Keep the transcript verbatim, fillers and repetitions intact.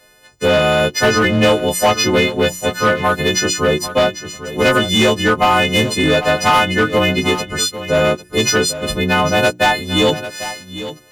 The Treasury note will fluctuate with the current market interest rates, but whatever yield you're buying into at that time, you're going to get the interest between now and then at that yield.